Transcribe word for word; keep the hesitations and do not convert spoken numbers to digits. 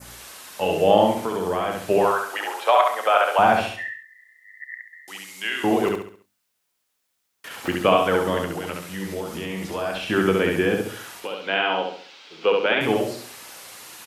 along for the ride forward. We were talking about it last year. We knew it. We thought they were going to win a few more games last year than they did, but now the Bengals